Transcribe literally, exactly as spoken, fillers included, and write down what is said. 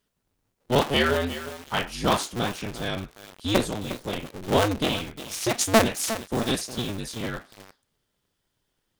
Well, Aaron, I just mentioned him. He has only played one game, six minutes for this team this year.